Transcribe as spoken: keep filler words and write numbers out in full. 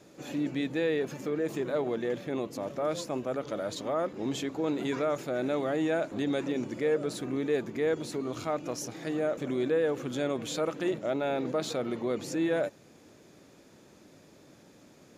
في بداية في الثلاثي الأول ل ألفين وتسعطاش تنطلق الأشغال ومش يكون إضافة نوعية لمدينة قابس والولاية قابس وللخارطة الصحية في الولاية وفي الجنوب الشرقي. أنا نبشر القوابسية